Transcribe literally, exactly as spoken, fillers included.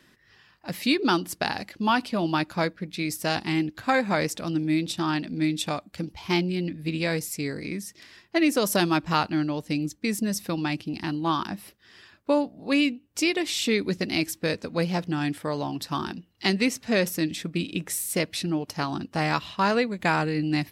A few months back, Mike Hill, my co-producer and co-host on the Moonshine Moonshot companion video series, and he's also my partner in all things business, filmmaking and life, well, we did a shoot with an expert that we have known for a long time. And this person should be exceptional talent. They are highly regarded in their